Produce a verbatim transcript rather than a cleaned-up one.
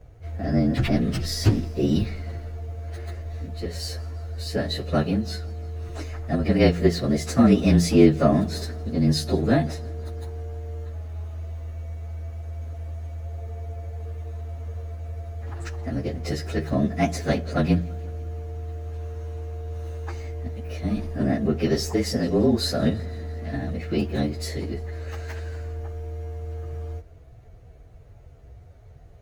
and then M C E. Just search for plugins. And we're going to go for this one, this Tiny M C E Advanced. We're going to install that. And we're going to just click on Activate Plugin. Okay, and that will give us this, and it will also, um, if we go to